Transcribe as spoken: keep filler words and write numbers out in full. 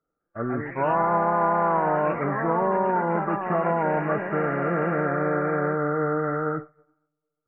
الفائز بكرامته